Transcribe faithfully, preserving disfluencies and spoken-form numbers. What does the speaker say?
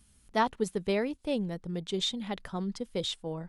That was the very thing that the magician had come to fish for.